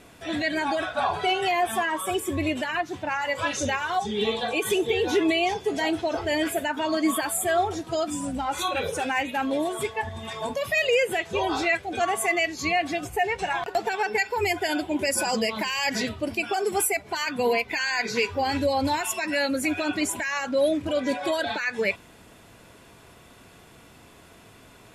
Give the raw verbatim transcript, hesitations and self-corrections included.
O governador tem essa sensibilidade para a área cultural, esse entendimento da importância da valorização de todos os nossos profissionais da música. Eu estou feliz aqui um dia com toda essa energia, dia de celebrar. Eu estava até comentando com o pessoal do ECAD, porque quando você paga o ECAD, quando nós pagamos enquanto Estado ou um produtor paga o ECAD,